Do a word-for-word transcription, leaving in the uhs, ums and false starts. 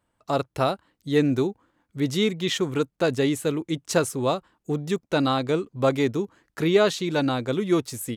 ಅರ್ಥ ಎಂದು ವಿಜಿರ್ಗೀಷುವೃತ್ತ ಜಯಿಸಲು ಇಚ್ಛಸುವ ಉದ್ಯುಕ್ತನಾಗಲ್ ಬಗೆದು ಕ್ರಿಯಾಶೀಲನಾಗಲು ಯೋಚಿಸಿ.